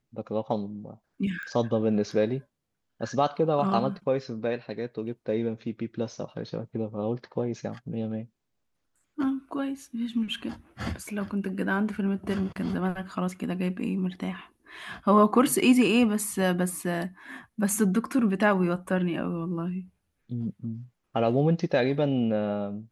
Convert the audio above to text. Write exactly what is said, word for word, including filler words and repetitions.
ده كان رقم صدى بالنسبة لي. بس بعد كده رحت اه. عملت كويس في باقي الحاجات وجبت تقريبا في بي بلس أو حاجة شبه كده، فقلت كويس يعني مية مية. اه كويس، مفيش مشكلة. بس لو كنت الجدع عندي في الميد ترم كان زمانك خلاص كده جايب ايه مرتاح. هو كورس ايزي ايه، بس بس بس الدكتور بتاعه بيوترني قوي والله. م- م. على العموم انت تقريبا